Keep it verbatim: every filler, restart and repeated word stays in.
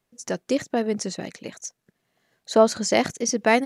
dat dicht bij Winterswijk ligt. Zoals gezegd is het bijna